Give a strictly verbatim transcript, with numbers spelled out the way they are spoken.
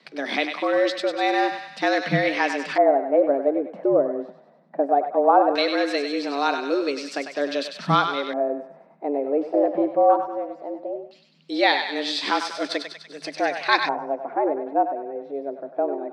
their headquarters to Atlanta, Tyler Perry has entire like neighborhoods. They do tours because like a lot of the neighborhoods they use in a lot of movies, it's like they're just prop neighborhoods, and they lease them to people. Houses are just empty. Yeah, and there's just houses. Or it's like it's like they're like half houses, like behind them there's nothing, and they just use them for filming. Like